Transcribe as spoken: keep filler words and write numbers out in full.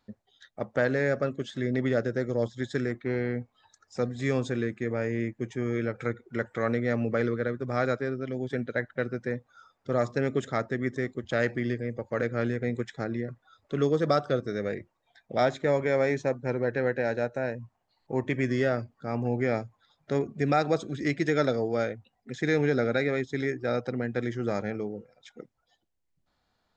अब पहले अपन कुछ लेने भी जाते थे, ग्रोसरी से लेके सब्जियों से लेके भाई कुछ इलेक्ट्रिक इलेक्ट्रॉनिक या मोबाइल वगैरह भी, तो बाहर जाते थे तो लोगों से इंटरेक्ट करते थे। तो रास्ते में कुछ खाते भी थे, कुछ चाय पी ली, कहीं पकौड़े खा लिए, कहीं कुछ खा लिया, तो लोगों से बात करते थे भाई। अब आज क्या हो गया भाई, सब घर बैठे बैठे आ जाता है, ओटीपी दिया, काम हो गया। तो दिमाग बस उस एक ही जगह लगा हुआ है। इसीलिए मुझे लग रहा है कि भाई इसीलिए ज्यादातर मेंटल इश्यूज आ रहे हैं लोगों में आजकल।